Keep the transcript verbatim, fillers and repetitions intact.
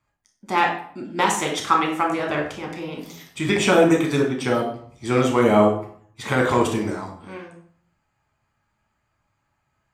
that message coming from the other campaign. Do you think Shine Maker did a good job? He's on his way out. He's kind of coasting now.